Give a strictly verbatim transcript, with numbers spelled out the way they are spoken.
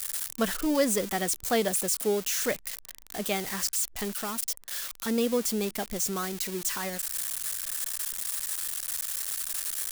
"But who is it that has played us this fool trick?" again asks Pencroft, unable to make up his mind to retire.